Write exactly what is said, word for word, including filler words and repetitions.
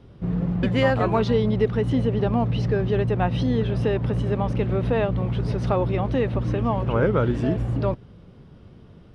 Ah, moi j'ai une idée précise évidemment, puisque Violette est ma fille et je sais précisément ce qu'elle veut faire, donc je, ce sera orienté forcément. Ouais, bah allez-y. Donc